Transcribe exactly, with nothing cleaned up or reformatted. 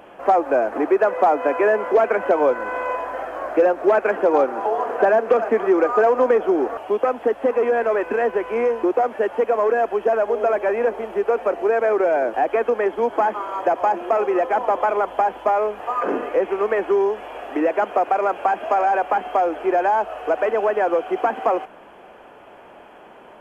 Falta, li piten falta, queden quatre segons. Queden quatre segons. Seran dos tirs lliures, serà un u més u. Tothom s'aixeca, jo ja no veig res aquí. Tothom s'aixeca, m'hauré de pujar damunt de la cadira fins i tot per poder veure aquest u més u, pas de Paspal, Villacampa parla amb Paspal. És un u més u, Villacampa parla amb Paspal, ara Paspal tirarà, la penya guanya dos. Si Paspal